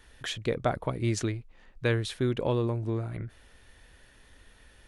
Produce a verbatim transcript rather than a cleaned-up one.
should get back quite easily. There is food all along the line.